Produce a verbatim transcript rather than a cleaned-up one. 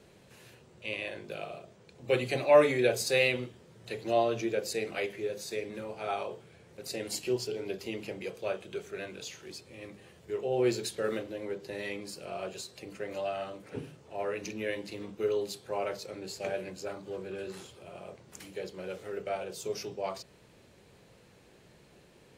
And uh, but you can argue that same technology, that same I P, that same know-how, that same skill set in the team can be applied to different industries. And we're always experimenting with things, uh, just tinkering around. Our engineering team builds products on the side. An example of it is, uh, you guys might have heard about it, Social Box.